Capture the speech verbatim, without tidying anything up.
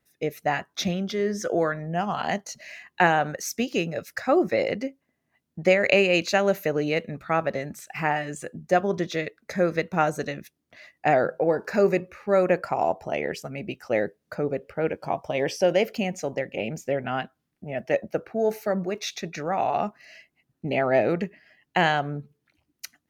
if that changes or not. Um, speaking of COVID, their A H L affiliate in Providence has double-digit COVID positive or, or COVID protocol players. Let me be clear, COVID protocol players. So they've canceled their games. They're not, you know, the, the pool from which to draw narrowed. Um,